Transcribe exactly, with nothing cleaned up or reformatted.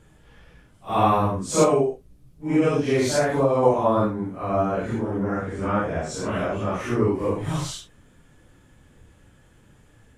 Um, so we know that Jay Sekulow on uh, Good Morning America denied that, so right. that was not true. But we also